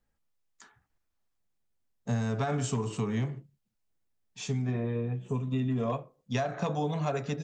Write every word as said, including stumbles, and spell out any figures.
Ee, ben bir soru sorayım. Şimdi soru geliyor. Yer kabuğunun hareketi